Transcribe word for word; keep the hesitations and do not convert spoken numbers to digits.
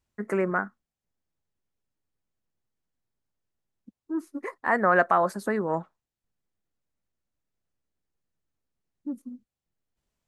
El clima. Ah, no, la pausa soy vos.